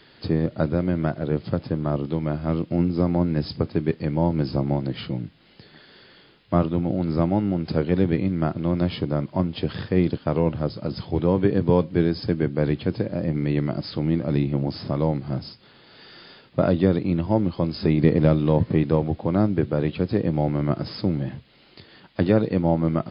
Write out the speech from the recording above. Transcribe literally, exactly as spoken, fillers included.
عدم معرفت مردم هر اون زمان نسبت به امام زمانشون. مردم اون زمان منتقل به این معنا نشدن آنچه خیر قرار هست از خدا به عباد برسه به برکت ائمه معصومین علیهم السلام هست و اگر اینها میخوان سیر الی الله پیدا بکنن به برکت امام معصومه. اگر امام